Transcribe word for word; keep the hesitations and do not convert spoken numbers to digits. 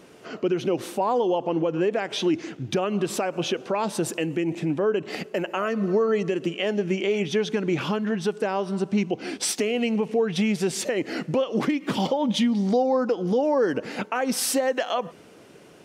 but there's no follow-up on whether they've actually done discipleship process and been converted. And I'm worried that at the end of the age, there's going to be hundreds of thousands of people standing before Jesus saying, but we called you Lord, Lord. I said a